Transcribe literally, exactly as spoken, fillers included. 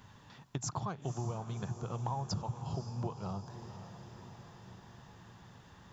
It's quite overwhelming, the amount of homework. Uh,